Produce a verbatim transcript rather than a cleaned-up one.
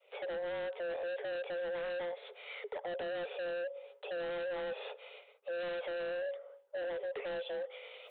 to the world and the influences around us, but obey us to knowing us and knowing we love and praise you.